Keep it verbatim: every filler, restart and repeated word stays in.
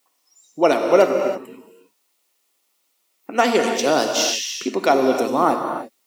Whatever, whatever people do. I'm not here to judge. People gotta live their life.